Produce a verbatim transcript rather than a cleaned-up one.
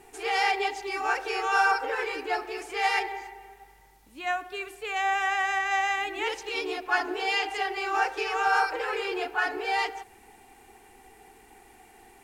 Сенечки, вохи-вох, люли, девки в сень. Девки в сенечки не подметены, вохи-вох, люли не подметь.